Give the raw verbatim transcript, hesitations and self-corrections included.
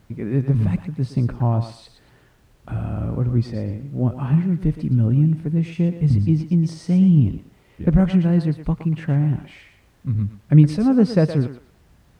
The, the fact that this thing costs, uh, what do we say, one hundred fifty million dollars for this shit is, mm-hmm. is insane. Yeah. The production values are fucking trash. Mm-hmm. I mean, some of the sets are